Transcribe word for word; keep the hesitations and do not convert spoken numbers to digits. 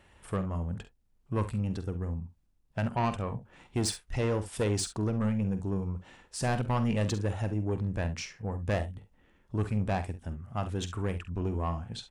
for a moment, looking into the room, and Otto, his pale face glimmering in the gloom, sat upon the edge of the heavy wooden bench, or bed, looking back at them out of his great blue eyes.